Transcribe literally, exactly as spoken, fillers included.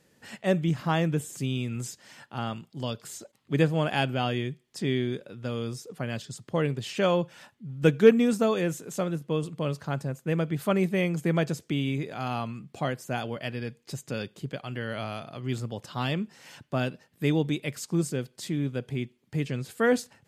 and behind the scenes um, looks. We definitely want to add value to those financially supporting the show. The good news, though, is some of this bonus content, they might be funny things. They might just be um, parts that were edited just to keep it under uh, a reasonable time. But they will be exclusive to the pa- patrons first.